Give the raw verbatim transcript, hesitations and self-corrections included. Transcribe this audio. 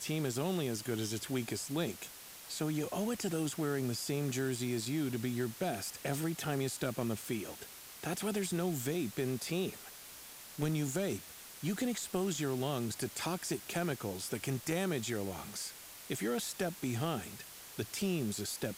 team is only as good as its weakest link. So you owe it to those wearing the same jersey as you to be your best every time you step on the field. That's why there's no vape in team. When you vape, you can expose your lungs to toxic chemicals that can damage your lungs. If you're a step behind, the team's a step